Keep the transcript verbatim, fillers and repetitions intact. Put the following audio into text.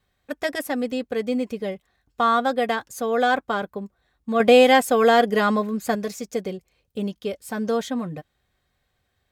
പ്രവർത്തകസമിതി പ്രതിനിധികൾ പാവഗഡ സോളാർ പാർക്കും മൊഢേര സോളാർ ഗ്രാമവും സന്ദർശിച്ചതിൽ എനിക്ക് സന്തോഷമുണ്ട്.